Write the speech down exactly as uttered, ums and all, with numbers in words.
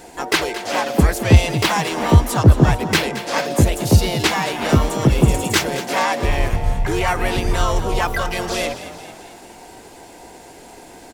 I'm quick, got a verse for anybody when I'm talking about the clip. I've been taking shit like you don't wanna hear me trip. Goddamn, do y'all really know who y'all fucking with?